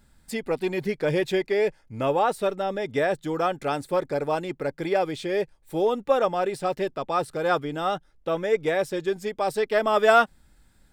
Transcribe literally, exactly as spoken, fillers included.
પ્રતિનિધિ કહે છે કે, નવા સરનામે ગેસ જોડાણ ટ્રાન્સફર કરવાની પ્રક્રિયા વિશે ફોન પર અમારી સાથે તપાસ કર્યા વિના તમે ગેસ એજન્સી પાસે કેમ આવ્યા?